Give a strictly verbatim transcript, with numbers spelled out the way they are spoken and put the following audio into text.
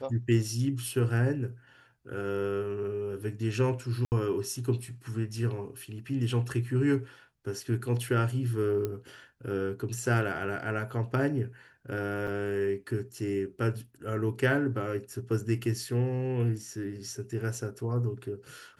D'accord. plus paisible, sereine, heu, avec des gens toujours, heu, aussi comme tu pouvais dire en Philippines, des gens très curieux. Parce que quand tu arrives, heu heu, comme ça à la à la à la campagne, heu, et que tu es pas du un local, bah, ils te posent des questions, ils se ils s'intéressent à toi donc heu